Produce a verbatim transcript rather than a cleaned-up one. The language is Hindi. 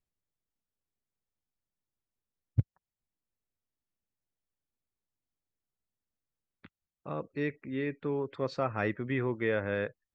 अब एक ये तो थोड़ा सा हाइप भी हो गया है।